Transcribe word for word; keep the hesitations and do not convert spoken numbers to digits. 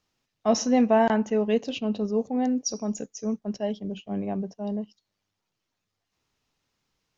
Außerdem war er an theoretischen Untersuchungen zur Konzeption von Teilchenbeschleunigern beteiligt.